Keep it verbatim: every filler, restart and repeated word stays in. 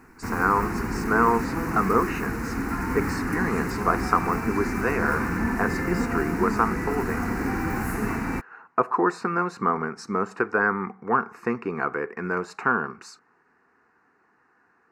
Sounds, smells, emotions experienced by someone who was there as history was unfolding. Of course, in those moments, most of them weren't thinking of it in those terms.